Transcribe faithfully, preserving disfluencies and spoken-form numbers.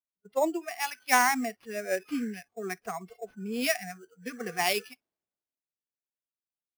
Beton doen we elk jaar met uh, tien collectanten of meer en we hebben dubbele wijken.